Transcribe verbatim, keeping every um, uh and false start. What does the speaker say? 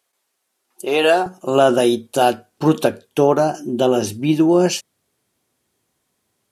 Era la deïtat protectora de les vídues i dels orfes.